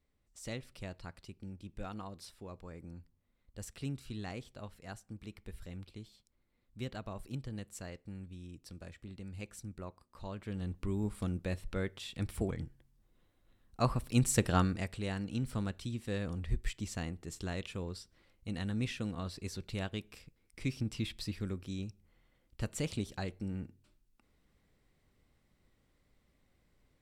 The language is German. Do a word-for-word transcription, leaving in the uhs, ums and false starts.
Self-Care-Taktiken, die Burnouts vorbeugen. Das klingt vielleicht auf ersten Blick befremdlich, wird aber auf Internetseiten wie zum Beispiel dem Hexenblog Cauldron and Brew von Beth Birch empfohlen. Auch auf Instagram erklären informative und hübsch designte Slideshows in einer Mischung aus Esoterik, Küchentischpsychologie, tatsächlich alten